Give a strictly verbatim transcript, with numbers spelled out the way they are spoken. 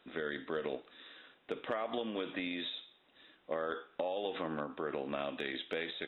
very brittle. The problem with these are all of them are brittle nowadays, basically.